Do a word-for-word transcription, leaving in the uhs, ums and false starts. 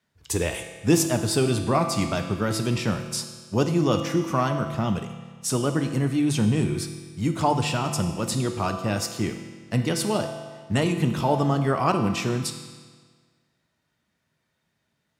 Today, this episode is brought to you by Progressive Insurance. Whether you love true crime or comedy, celebrity interviews or news, you call the shots on what's in your podcast queue. And guess what? Now you can call them on your auto insurance